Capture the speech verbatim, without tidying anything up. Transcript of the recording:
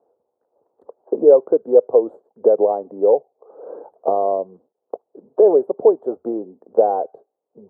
you know, could be a post-deadline deal. Um, anyways, the point just being that